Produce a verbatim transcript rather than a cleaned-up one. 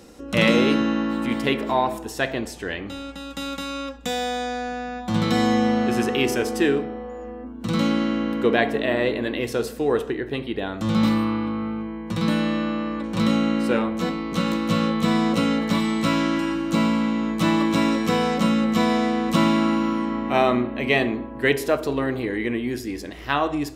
A, if you take off the second string, this is A sus two, go back to A, and then A sus four is put your pinky down. So, um, again, great stuff to learn here. You're going to use these, and how these